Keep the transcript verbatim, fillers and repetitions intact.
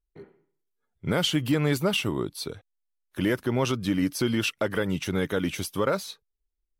Наши гены изнашиваются? Клетка может делиться лишь ограниченное количество раз?